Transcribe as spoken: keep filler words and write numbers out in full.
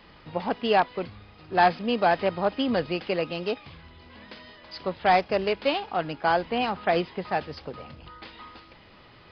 बहुत ही आपको लाजमी बात है, बहुत ही मजे के लगेंगे। इसको फ्राई कर लेते हैं और निकालते हैं और फ्राइज के साथ इसको देंगे।